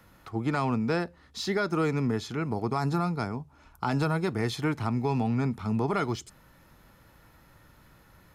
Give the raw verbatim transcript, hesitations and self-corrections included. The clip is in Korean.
독이 나오는데 씨가 들어있는 매실을 먹어도 안전한가요? 안전하게 매실을 담궈 먹는 방법을 알고 싶습니다.